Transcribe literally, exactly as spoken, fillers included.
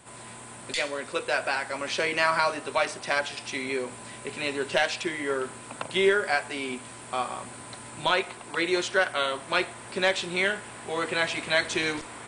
Again, we're going to clip that back. I'm going to show you now how the device attaches to you. It can either attach to your gear at the uh, mic radio strap, uh, mic connection here, or it can actually connect to